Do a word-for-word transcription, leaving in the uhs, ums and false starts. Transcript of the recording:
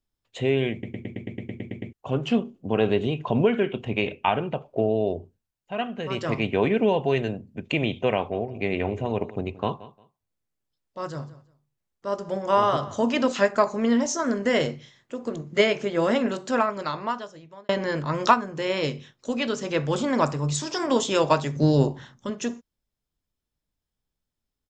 제일 건축, 뭐라 해야 되지? 건물들도 되게 아름답고 사람들이 맞아. 되게 여유로워 보이는 느낌이 있더라고. 이게 영상으로 보니까. 맞아. 나도 어, 뭔가 그- 거기도 갈까 고민을 했었는데 조금 내 그 여행 루트랑은 안 맞아서 이번에는 안 가는데 거기도 되게 멋있는 것 같아. 거기 수중도시여가지고 건축